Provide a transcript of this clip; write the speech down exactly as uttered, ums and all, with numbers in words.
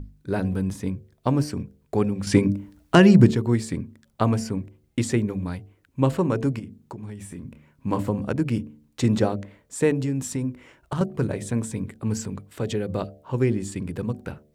ꯂꯥꯟꯕꯟꯁꯤꯡ ꯑꯃꯁꯨꯡ ꯀꯣꯅꯨꯡꯁꯤꯡ, ꯑꯔꯤꯕ ꯖꯒꯣꯏꯁꯤꯡ ꯑꯃꯁꯨꯡ ꯏꯁꯩ ꯅꯣꯡꯃꯥꯏ, ꯃꯐꯝ ꯑꯗꯨꯒꯤ ꯀꯨꯝꯍꯩꯁꯤꯡ, ꯃꯐꯝ ꯑꯗꯨꯒꯤ ꯆꯤꯟꯖꯥꯛ, ꯁꯦꯟ ꯗ꯭ꯌꯨꯟꯁꯤꯡ, ꯑꯍꯛꯄ ꯂꯥꯏꯁꯪꯁꯤꯡ ꯑꯃꯁꯨꯡ ꯐꯖꯔꯕ ꯍꯚꯦꯂꯤꯁꯤꯡꯒꯤꯗꯃꯛꯇ